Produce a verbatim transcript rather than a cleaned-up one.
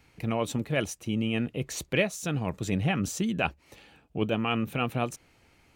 kanal som kvällstidningen Expressen har på sin hemsida och där man framförallt